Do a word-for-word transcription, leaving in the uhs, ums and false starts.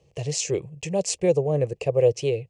That is true. Do not spare the wine of the cabaretier.